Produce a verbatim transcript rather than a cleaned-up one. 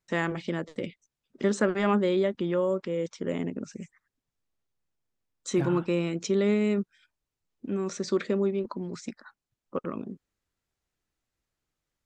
O sea, imagínate. Él sabía más de ella que yo, que es chilena, que no sé qué. Sí, como Ya. que en Chile no se surge muy bien con música, por lo menos.